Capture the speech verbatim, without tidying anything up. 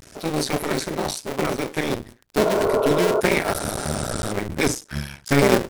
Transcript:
Então você fala assim, nossa, no Brasil tem tudo, tudo tem a... Você